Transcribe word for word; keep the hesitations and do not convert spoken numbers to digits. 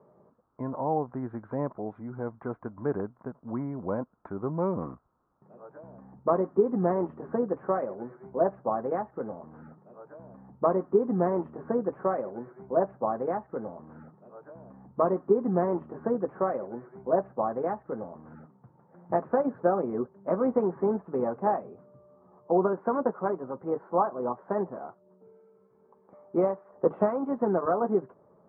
In all of these examples, you have just admitted that we went to the moon. But it did manage to see the trails left by the astronauts. But it did manage to see the trails left by the astronauts. But it did manage to see the trails left by the astronauts. At face value, everything seems to be okay, although some of the craters appear slightly off-center. Yes, the changes in the relative